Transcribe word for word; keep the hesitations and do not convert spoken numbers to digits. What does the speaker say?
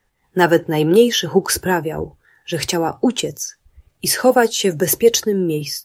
Nawet najmniejszy huk sprawiał, że chciała uciec i schować się w bezpiecznym miejscu.